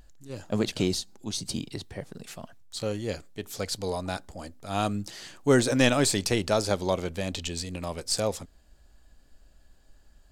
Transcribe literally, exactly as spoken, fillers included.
Yeah. In which case, O C T is perfectly fine. So, yeah, a bit flexible on that point. Um, whereas, and then O C T does have a lot of advantages in and of itself.